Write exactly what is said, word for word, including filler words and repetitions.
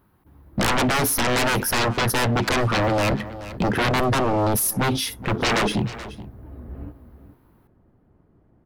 Nowadays, so many examples have become prominent, including the mismatch topology.